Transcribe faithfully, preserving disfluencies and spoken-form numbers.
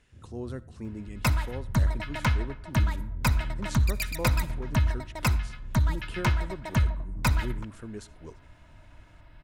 Clothes are cleaned again. He falls back into his favorite delusion and struts about before the church gates in the character of a bridegroom waiting for Miss Gwilt.